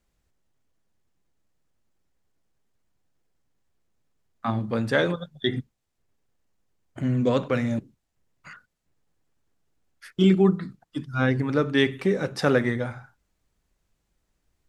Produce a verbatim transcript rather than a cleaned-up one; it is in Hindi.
हाँ पंचायत मतलब देख। हम्म, बहुत बढ़िया। फील गुड की तरह है कि मतलब देख के अच्छा लगेगा।